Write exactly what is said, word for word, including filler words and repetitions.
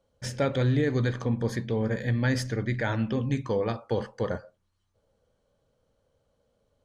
È stato allievo del compositore e maestro di canto Nicola Porpora.